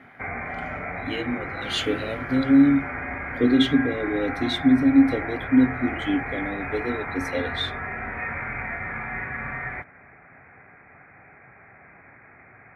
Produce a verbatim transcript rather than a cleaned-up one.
یه مادر شوهر داره خودشو به آب و آتیش میزنه تا بتونه پول جور کنه و بده به پسرش.